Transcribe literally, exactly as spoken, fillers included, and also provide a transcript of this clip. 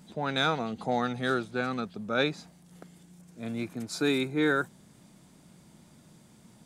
point out on corn here is down at the base, and you can see here